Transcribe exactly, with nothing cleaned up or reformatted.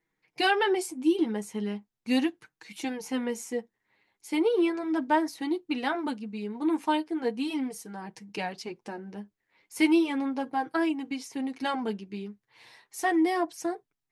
Görmemesi değil mesele, görüp küçümsemesi. Senin yanında ben sönük bir lamba gibiyim. Bunun farkında değil misin artık gerçekten de? Senin yanında ben aynı bir sönük lamba gibiyim. Sen ne yapsan